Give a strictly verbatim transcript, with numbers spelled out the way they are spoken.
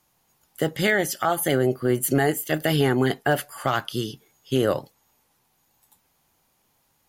The parish also includes most of the hamlet of Crocky Hill.